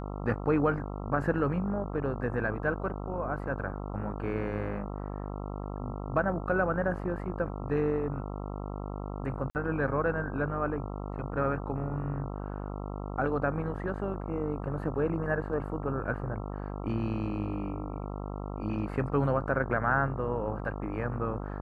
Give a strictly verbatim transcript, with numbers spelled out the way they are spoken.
después igual va a ser lo mismo, pero desde la mitad del cuerpo hacia atrás. Como que van a buscar la manera sí o sí de, de encontrar el error en el, la nueva ley. Siempre va a haber como un algo tan minucioso que, que no se puede eliminar eso del fútbol al final. Y, y siempre uno va a estar reclamando o va a estar pidiendo